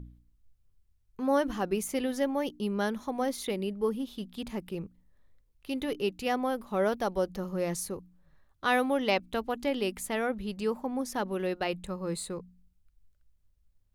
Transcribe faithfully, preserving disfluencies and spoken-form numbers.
মই ভাবিছিলো যে মই ইমান সময় শ্ৰেণীত বহি শিকি থাকিম, কিন্তু এতিয়া মই ঘৰত আবদ্ধ হৈ আছো আৰু মোৰ লেপটপতে লেকচাৰৰ ভিডিঅ'সমূহ চাবলৈ বাধ্য হৈছো।